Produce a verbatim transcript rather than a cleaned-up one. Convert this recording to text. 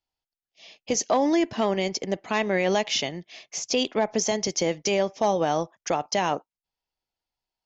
His only opponent in the primary election, State Representative Dale Folwell, dropped out.